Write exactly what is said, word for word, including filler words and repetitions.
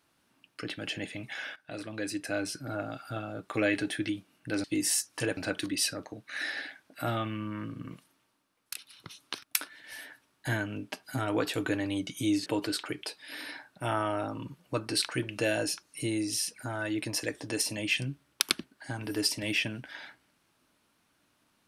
pretty much anything, as long as it has uh, uh, Collider two D. Doesn't be doesn't have to be circle. Um, and uh, what you're gonna need is both a script. Um, what the script does is uh, you can select the destination, and the destination